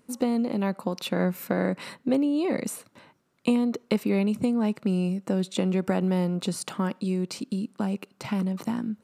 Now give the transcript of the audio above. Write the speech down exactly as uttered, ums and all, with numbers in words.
has been in our culture for many years. And if you're anything like me, those gingerbread men just taunt you to eat like ten of them.